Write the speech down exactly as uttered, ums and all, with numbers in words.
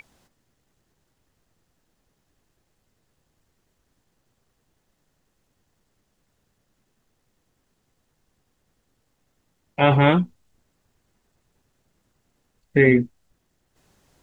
Aham, sei.